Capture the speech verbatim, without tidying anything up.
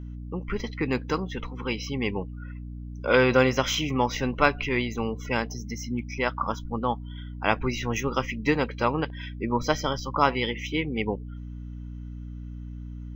Donc peut-être que Nocturne se trouverait ici, mais bon. Euh, dans les archives, ils mentionnent pas qu'ils ont fait un test d'essai nucléaire correspondant à la position géographique de Nocturne. Mais bon, ça, ça reste encore à vérifier, mais bon.